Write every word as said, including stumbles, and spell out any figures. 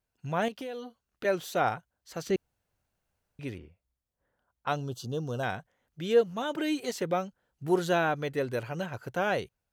Michael फेल्प्सआ सासे गेलेगिरि। आं मिथिनो मोना बियो माब्रै एसेबां बुरजा मेडेल देरहानो हाखोथाय!